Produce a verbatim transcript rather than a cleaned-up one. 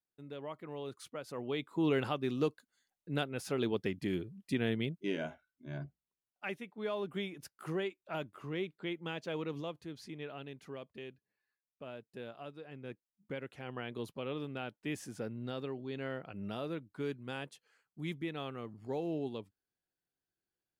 and the Rock and Roll Express are way cooler in how they look, not necessarily what they do. Do you know what I mean? Yeah, yeah. I think we all agree it's great, a great, great match. I would have loved to have seen it uninterrupted, but uh, other and the better camera angles. But other than that, this is another winner, another good match. We've been on a roll of